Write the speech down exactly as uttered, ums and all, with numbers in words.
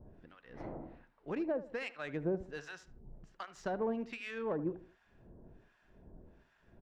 I know it is. What do you guys think? Like, is this is this unsettling to you? Are you